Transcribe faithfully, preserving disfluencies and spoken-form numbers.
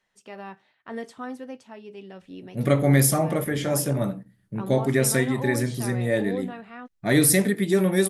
together, and the times where they tell you they love you make Um it para all começar, um para worth fechar a while. semana. Um And copo de whilst they açaí might de not always trezentos show it mililitros or ali. know how Aí eu sempre pedia no mesmo